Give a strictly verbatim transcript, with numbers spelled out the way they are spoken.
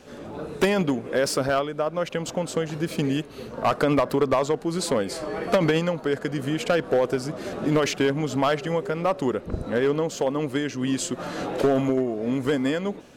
Tendo essa realidade, nós temos condições de definir a candidatura das oposições. Também não perca de vista a hipótese de nós termos mais de uma candidatura. Eu não só não vejo isso como um veneno,